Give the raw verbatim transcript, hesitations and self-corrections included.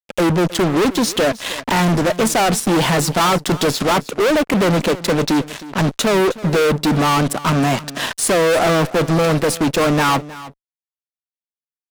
able to register, and the S R C has vowed to disrupt all academic activity until their demands are met. So uh, for more on this, we join now